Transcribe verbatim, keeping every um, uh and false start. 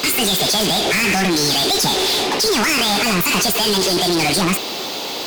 Astăzi este cel de a dormire. De ce? Cine oare a lansat acest termen prin terminologia noastră?